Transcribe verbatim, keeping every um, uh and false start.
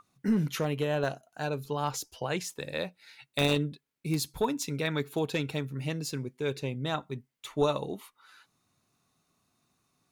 trying to get out of, out of last place there. And his points in game week fourteen came from Henderson with thirteen, Mount with twelve.